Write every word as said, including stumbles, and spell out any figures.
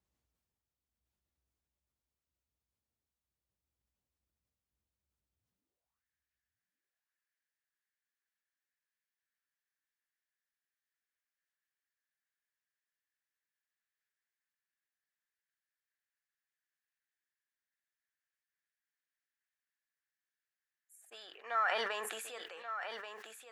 Sí, no, el veintisiete. Sí, no, el veintisiete.